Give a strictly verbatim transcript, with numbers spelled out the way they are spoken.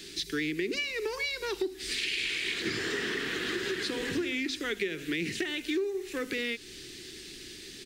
screaming, emo, emo. So please forgive me. Thank you for being...